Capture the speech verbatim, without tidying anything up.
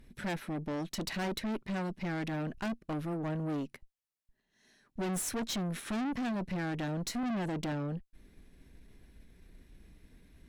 preferable to titrate paliperidone up over one week. When switching from paliperidone to another D O N,